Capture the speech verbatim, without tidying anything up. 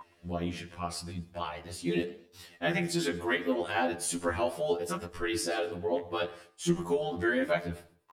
why you should possibly buy this unit. And I think it's just a great little ad. It's super helpful. It's not the prettiest ad in the world, but super cool and very effective.